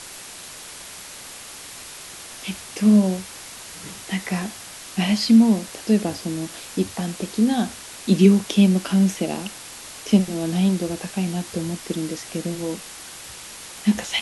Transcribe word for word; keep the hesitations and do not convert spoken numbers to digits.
えっと、なんか、私も例えばその一般的な医療系のカウンセラーっていうのは難易度が高いなって思ってるんですけど、なんか